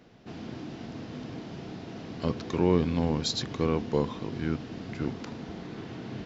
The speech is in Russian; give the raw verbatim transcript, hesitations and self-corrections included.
открой новости карабаха в ютуб